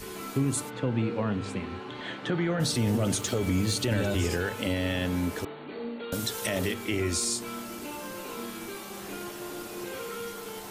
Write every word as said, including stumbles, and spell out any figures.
Who's Toby Orenstein? Toby Orenstein runs Toby's Dinner yes. Theater in Cleveland, and it is